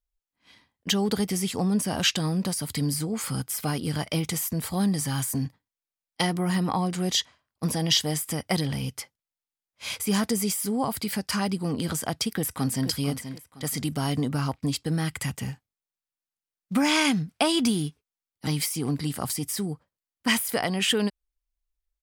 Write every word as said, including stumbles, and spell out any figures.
Joe drehte sich um und sah erstaunt, dass auf dem Sofa zwei ihrer ältesten Freunde saßen, Abraham Aldridge und seine Schwester Adelaide. Sie hatte sich so auf die Verteidigung ihres Artikels konzentriert, dass sie die beiden überhaupt nicht bemerkt hatte. »Bram, Adie«, rief sie und lief auf sie zu. »Was für eine schöne